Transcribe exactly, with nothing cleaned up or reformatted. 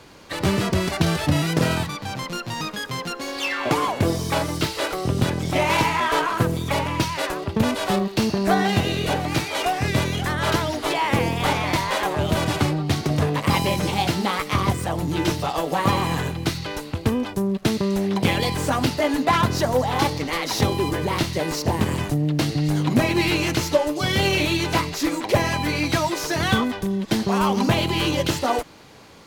Something about your acting, I sure do like that style. Maybe it's the way that you carry yourself, or maybe it's the